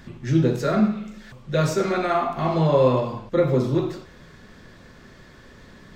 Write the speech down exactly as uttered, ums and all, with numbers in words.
județean. De asemenea, am prevăzut